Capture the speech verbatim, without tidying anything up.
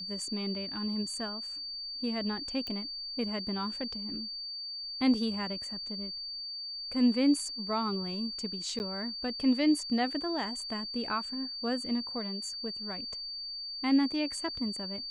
this mandate on himself. He had not taken it. It had been offered to him, and he had accepted it. Convinced wrongly, to be sure, but convinced nevertheless that the offer was in accordance with right, and that the acceptance of it